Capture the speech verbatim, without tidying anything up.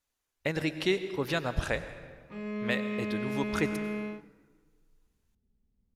Enrique revient d'un prêt, mais est de nouveau prêté.